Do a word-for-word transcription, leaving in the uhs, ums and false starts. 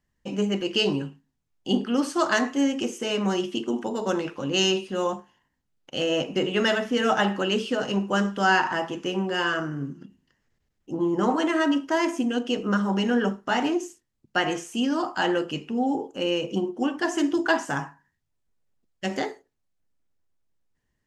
desde pequeño, incluso antes de que se modifique un poco con el colegio, eh, pero yo me refiero al colegio en cuanto a, a que tenga mm, no buenas amistades, sino que más o menos los pares parecido a lo que tú eh, inculcas en tu casa. ¿Cachai?